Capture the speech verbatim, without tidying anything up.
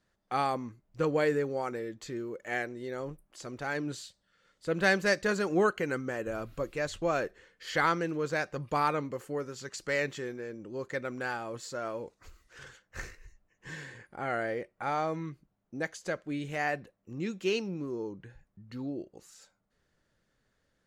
um, the way they wanted it to. And, you know, sometimes, sometimes that doesn't work in a meta, but guess what? Shaman was at the bottom before this expansion, and look at him now. So, all right. Um, next up we had new game mode, duels.